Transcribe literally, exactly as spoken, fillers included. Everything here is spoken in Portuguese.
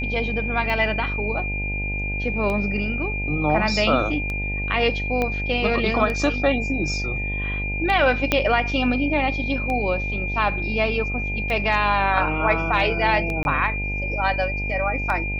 pedi ajuda pra uma galera da rua. Tipo, uns gringos, canadense. Aí eu, tipo, fiquei Mas, olhando. Como é que assim. Você fez isso? Meu, eu fiquei. Lá tinha muita internet de rua, assim, sabe? E aí eu consegui pegar ah. o Wi-Fi da, do parque, sei lá, da onde que era o Wi-Fi.